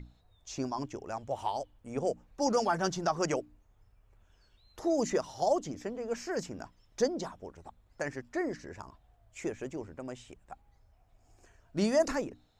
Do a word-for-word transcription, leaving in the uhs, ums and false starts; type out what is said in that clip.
亲王酒量不好，以后不准晚上请他喝酒。吐血好几声这个事情呢，真假不知道，但是正史上啊，确实就是这么写的。李渊他也